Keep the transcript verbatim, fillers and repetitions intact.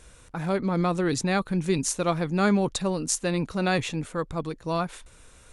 I hope my mother is now convinced that I have no more talents than inclination for a public life.